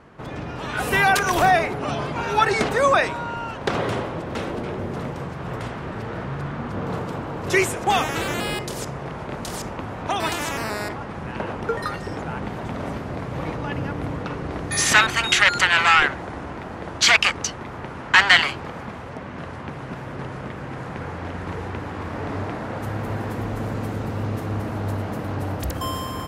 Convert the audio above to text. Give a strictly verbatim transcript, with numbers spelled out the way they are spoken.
Stay out of the way! What are you doing? Jesus, whoa! Holy shit! Something tripped an alarm. Check it. Ándale.